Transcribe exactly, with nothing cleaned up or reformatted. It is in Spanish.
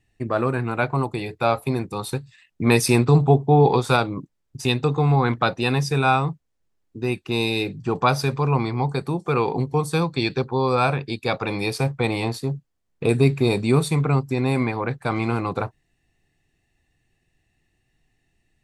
mis valores, no era con lo que yo estaba afín, entonces me siento un poco, o sea, siento como empatía en ese lado de que yo pasé por lo mismo que tú, pero un consejo que yo te puedo dar y que aprendí esa experiencia es de que Dios siempre nos tiene mejores caminos en otras